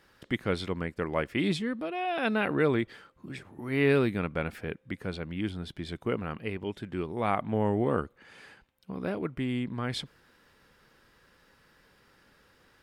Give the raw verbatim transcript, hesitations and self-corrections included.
because it'll make their life easier, but uh, not really. Who's really going to benefit because I'm using this piece of equipment? I'm able to do a lot more work. Well, that would be my